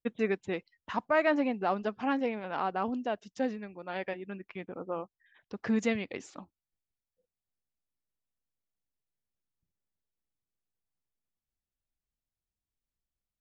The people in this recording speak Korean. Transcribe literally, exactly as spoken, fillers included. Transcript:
그치, 그치. 다 빨간색인데 나 혼자 파란색이면, 아, 나 혼자 뒤처지는구나. 약간 이런 느낌이 들어서 또 그 재미가 있어.